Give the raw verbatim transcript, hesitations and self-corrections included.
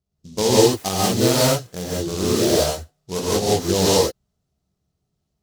Both Anya and Maria were overjoyed.